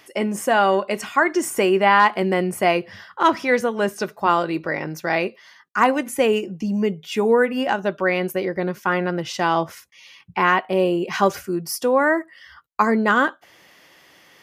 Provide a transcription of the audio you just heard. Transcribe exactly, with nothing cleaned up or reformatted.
And so it's hard to say that and then say, oh, here's a list of quality brands, right? I would say the majority of the brands that you're going to find on the shelf at a health food store are not